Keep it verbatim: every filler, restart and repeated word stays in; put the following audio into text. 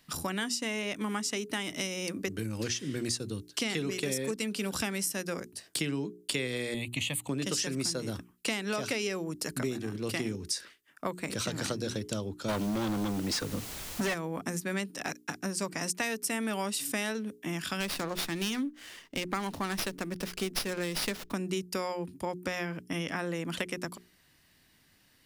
האחרונה שממש הייתה... במסעדות. כן, בהתעסקות עם קינוחי מסעדות. כאילו כשף קונדיטור של מסעדה. כן, לא כייעוץ, הכוונה. בדיוק, לא כייעוץ. אוקיי. ככה ככה דרך הייתה ארוכה המון המון במסעדות. זהו, אז באמת, אז אוקיי, אז אתה יוצא מראש פלד אחרי שלוש שנים, פעם האחרונה שאתה בתפקיד של שף קונדיטור פרופר על מחלקת